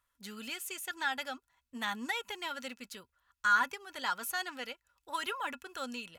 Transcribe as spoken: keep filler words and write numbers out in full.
Julius Caesar നാടകം നന്നായി തന്നെ അവതരിപ്പിച്ചു. ആദ്യം മുതൽ അവസാനം വരെ ഒരു മടുപ്പും തോന്നിയില്ല.